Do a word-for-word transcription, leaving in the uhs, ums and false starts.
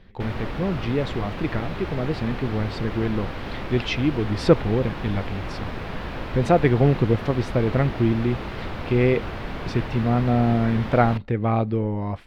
come tecnologia su altri campi, come ad esempio può essere quello del cibo, del sapore e la pizza. Pensate che comunque, per farvi stare tranquilli, che settimana entrante vado a